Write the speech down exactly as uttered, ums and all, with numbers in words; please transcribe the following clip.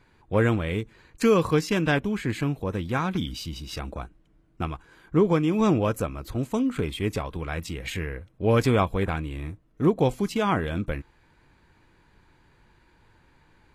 我认为这和现代都市生活的压力息息相关。那么如果您问我怎么从风水学角度来解释，我就要回答您，如果夫妻二人本